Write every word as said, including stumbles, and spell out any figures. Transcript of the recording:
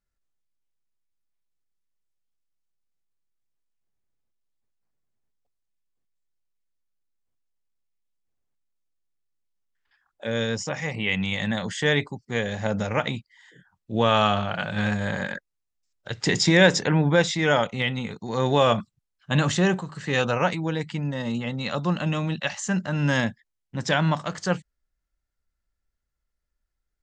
آآ صحيح، يعني أنا أشاركك هذا الرأي. و آآ التأثيرات المباشرة يعني و وأنا أشاركك في هذا الرأي، ولكن يعني أظن أنه من الأحسن أن نتعمق أكثر